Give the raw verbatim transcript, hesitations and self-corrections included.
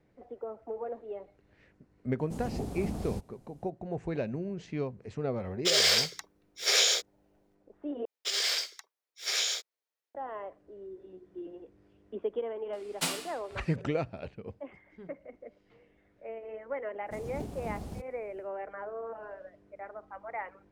Chicos, muy buenos días. ¿Me contás esto? ¿Cómo fue el anuncio? Es una barbaridad, ¿no? Sí. Y, y, y se quiere venir a vivir a Santiago. Claro. eh, bueno, la realidad es que ayer el gobernador Gerardo Zamora anunció